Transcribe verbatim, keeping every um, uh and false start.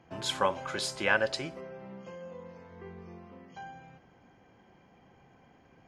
from Christianity.